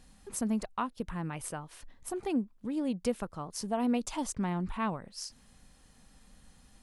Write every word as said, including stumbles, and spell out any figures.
Something to occupy myself, something really difficult so that I may test my own powers.